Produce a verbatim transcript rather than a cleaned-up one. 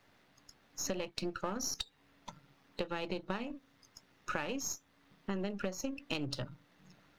selecting cost divided by price and then pressing enter.